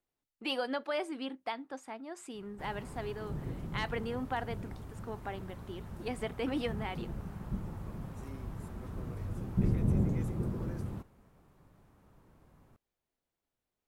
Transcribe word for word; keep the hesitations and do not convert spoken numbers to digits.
Digo, no puedes vivir tantos años sin haber sabido, aprendido un par de truquitos como para invertir y hacerte millonario. Sí, sí, por favor. Sí, sí, sí, sí, por eso.